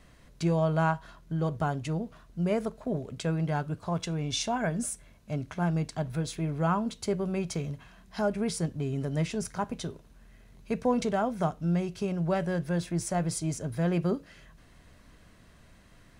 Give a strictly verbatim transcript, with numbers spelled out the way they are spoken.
Deola Lord-Banjo made the call during the Agricultural Insurance and Climate Advisory Roundtable meeting held recently in the nation's capital. He pointed out that making weather advisory services available